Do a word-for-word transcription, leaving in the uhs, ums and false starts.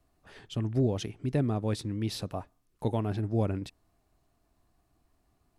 Se on vuosi. Miten mä voisin missata kokonaisen vuoden?